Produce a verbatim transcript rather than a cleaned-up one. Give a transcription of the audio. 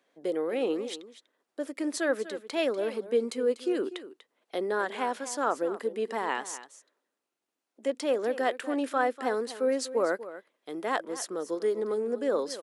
been arranged, but the conservative tailor had been too acute, and not half a sovereign could be passed. The tailor got twenty-five pounds for his work, and that was smuggled in among the bills